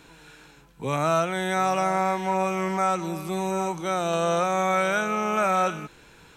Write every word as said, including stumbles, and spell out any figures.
وهل يعلم المرزوق إلا